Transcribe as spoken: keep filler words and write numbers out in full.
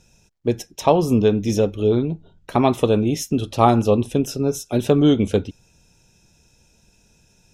Mit Tausenden dieser Brillen kann man vor der nächsten totalen Sonnenfinsternis ein Vermögen verdienen.